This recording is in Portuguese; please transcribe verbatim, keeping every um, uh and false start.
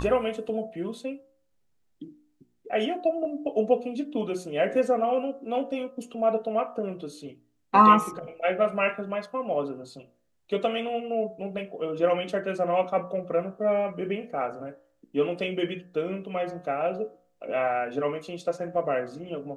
geralmente eu tomo Pilsen. Aí eu tomo um, um pouquinho de tudo, assim. Artesanal eu não, não tenho acostumado a tomar tanto, assim. Eu Ah, tenho ficado mais nas marcas mais famosas, assim. Que eu também não, não, não tenho... Eu, geralmente artesanal eu acabo comprando pra beber em casa, né? E eu não tenho bebido tanto mais em casa. Ah, geralmente a gente tá saindo pra barzinho, alguma